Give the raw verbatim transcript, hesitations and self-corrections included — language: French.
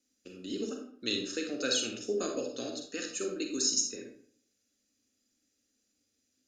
sont libres, mais une fréquentation trop importante perturbe l'écosystème.